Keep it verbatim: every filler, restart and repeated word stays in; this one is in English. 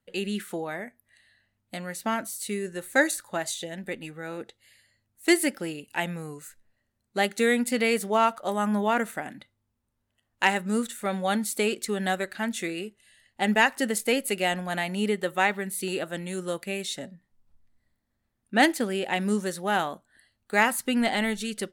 eighty-four. In response to the first question, Brittany wrote, "Physically, I move, like during today's walk along the waterfront. I have moved from one state to another country and back to the States again when I needed the vibrancy of a new location. Mentally, I move as well, grasping the energy to